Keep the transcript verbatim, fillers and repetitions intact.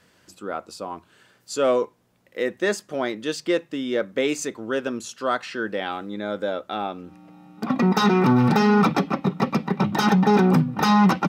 throughout the song. So at this point, just get the uh, basic rhythm structure down. You know, the um,